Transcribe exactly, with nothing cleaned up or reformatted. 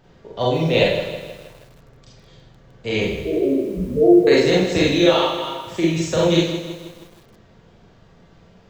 ao Imetro. É, por exemplo, seria feição de